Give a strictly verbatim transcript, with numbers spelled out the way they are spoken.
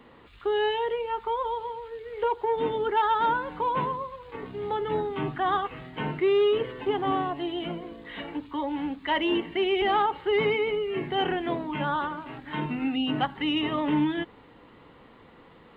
Quería con locura, como nunca quise a nadie, con caricias y ternura, mi pasión